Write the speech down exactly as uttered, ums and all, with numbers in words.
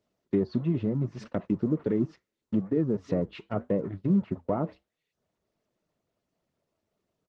Texto de Gênesis, capítulo três, de dezessete até vinte e quatro.